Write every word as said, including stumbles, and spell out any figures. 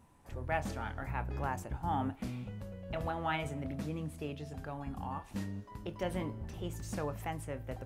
to a restaurant or have a glass at home. And when wine is in the beginning stages of going off, it doesn't taste so offensive that the